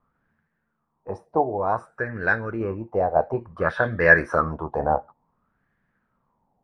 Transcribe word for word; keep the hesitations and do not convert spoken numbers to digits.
Ez dugu ahazten lan hori egiteagatik jasan behar izan dutena.